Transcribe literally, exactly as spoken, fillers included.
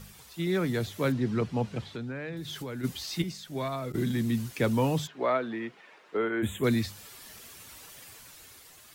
Il y a soit le développement personnel, soit le psy, soit euh, les médicaments, soit les, euh, soit les